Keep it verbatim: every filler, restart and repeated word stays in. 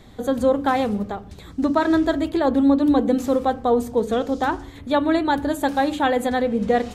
चा जोर कायम होता। दुपारनंतर देखील अधूनमधून मध्यम स्वरूपात पाऊस कोसळत होता। यामुळे मात्र सकाळी शाळेत जाणारे विद्यार्थी